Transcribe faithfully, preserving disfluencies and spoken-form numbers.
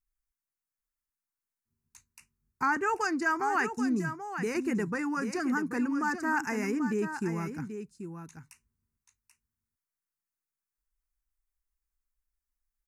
Ado Gwanja mawaƙi ne da yake da baiwar jan hankalin mata a yayin da yake waƙa.